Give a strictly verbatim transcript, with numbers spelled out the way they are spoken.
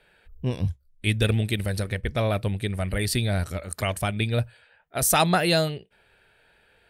Mm-mm. Either mungkin venture capital atau mungkin fundraising, crowdfunding lah. Sama yang